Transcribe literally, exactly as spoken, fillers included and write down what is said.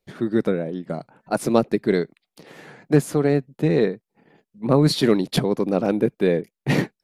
フグドライが集まってくる。で、それで、真後ろにちょうど並んでて、